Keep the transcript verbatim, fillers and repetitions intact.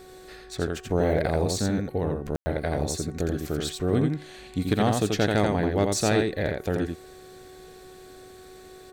Search Brad Allison or Brad Allison thirty-first Brewing. You can also check out my website at thirty